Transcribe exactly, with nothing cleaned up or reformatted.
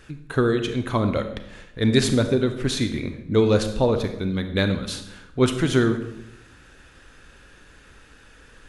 courage, and conduct, and this method of proceeding, no less politic than magnanimous, was preserved